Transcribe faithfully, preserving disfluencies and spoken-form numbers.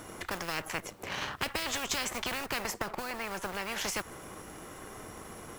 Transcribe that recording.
двадцать. Опять же, участники рынка обеспокоены возобновившейся